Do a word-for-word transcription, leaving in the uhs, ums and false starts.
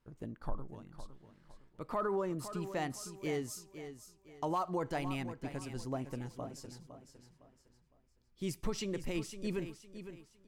than Carter Williams. Carter Williams. But Carter Williams' Carter defense, defense is, is a lot more dynamic more because dynamic of his length and athleticism. He's pushing the He's pace pushing even, the pace even